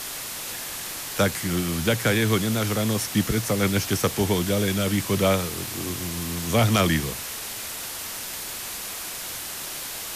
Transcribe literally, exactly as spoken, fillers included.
tak vďaka jeho nenažranosti predsa len ešte sa pohol ďalej na východ a zahnali ho.